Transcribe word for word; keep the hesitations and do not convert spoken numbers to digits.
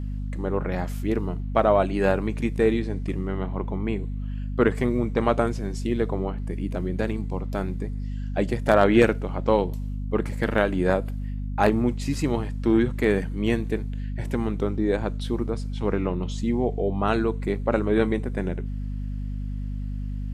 que me lo reafirman para validar mi criterio y sentirme mejor conmigo. Pero es que en un tema tan sensible como este y también tan importante hay que estar abiertos a todo, porque es que en realidad hay muchísimos estudios que desmienten este montón de ideas absurdas sobre lo nocivo o malo que es para el medio ambiente tener